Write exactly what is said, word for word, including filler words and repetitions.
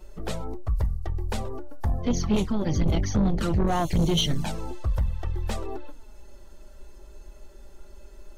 This vehicle is in excellent overall condition.